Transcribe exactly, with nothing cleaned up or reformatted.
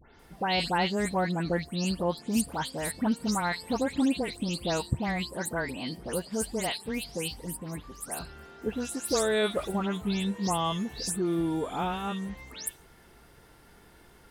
by Advisory Board Member Jean Goldstein-Slesser comes from our October twenty thirteen show, Parents or Guardians, that was hosted at Free Space in San Francisco. Which is the story of one of Jean's moms who, um,